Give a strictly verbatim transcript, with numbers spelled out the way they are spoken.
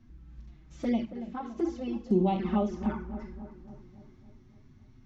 Select the fastest way to White House Park.